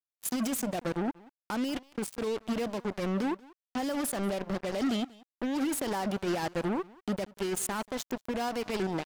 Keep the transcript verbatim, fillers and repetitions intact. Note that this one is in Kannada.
ಸೃಜಿಸಿದವರು ಅಮೀರ್ ಖುಸ್ರೋ ಇರಬಹುದೆಂದು ಹಲವು ಸಂದರ್ಭಗಳಲ್ಲಿ ಊಹಿಸಲಾಗಿದೆಯಾದರೂ ಇದಕ್ಕೆ ಸಾಕಷ್ಟು ಪುರಾವೆಗಳಿಲ್ಲ.